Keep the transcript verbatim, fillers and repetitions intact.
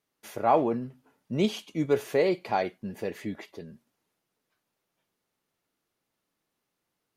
Frauen nicht über Fähigkeiten verfügten.